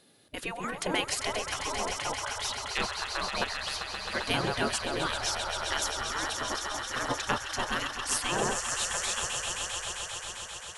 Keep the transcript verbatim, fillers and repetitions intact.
If you were to make steady tolerable doses for daily dose of nuts, as a result, up to that,